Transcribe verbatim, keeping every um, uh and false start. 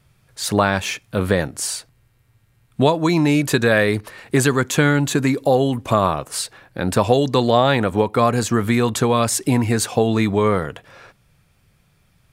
slash events. What we need today is a return to the old paths and to hold the line of what God has revealed to us in His holy word.